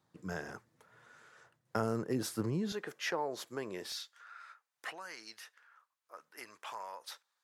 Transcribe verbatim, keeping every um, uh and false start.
Nightmare. And it's the music of Charles Mingus, played in part